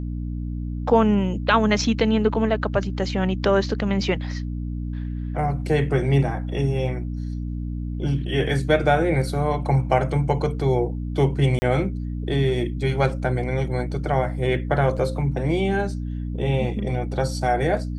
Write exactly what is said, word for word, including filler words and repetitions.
con aún así teniendo como la capacitación y todo esto que mencionas? Ok, pues mira, eh, y- y es verdad, en eso comparto un poco tu, tu opinión. Eh, yo igual también en algún momento trabajé para otras compañías, eh, Ujú. en otras áreas.